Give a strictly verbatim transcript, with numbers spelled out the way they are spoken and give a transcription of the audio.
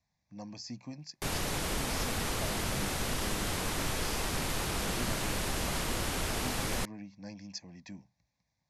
number sequence is February nineteen seventy-two.